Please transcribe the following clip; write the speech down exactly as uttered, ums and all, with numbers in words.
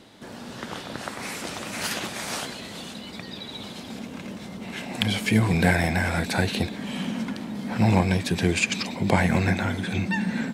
There's a few of them down here now they're taking. And all I need to do is just drop a bait on their nose and